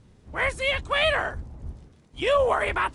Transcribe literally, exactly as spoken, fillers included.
Where's the equator? You worry about